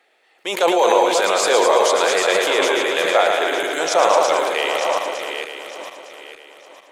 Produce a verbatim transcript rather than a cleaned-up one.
minkä luonnollisena seurauksena heidän kielellinen päättelykykynsä on alkanut heikkoa.